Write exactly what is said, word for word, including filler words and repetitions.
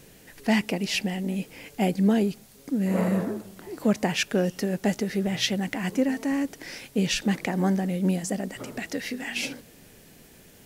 Fel kell ismerni egy mai kortárs költő Petőfi versének átiratát, és meg kell mondani, hogy mi az eredeti Petőfi vers.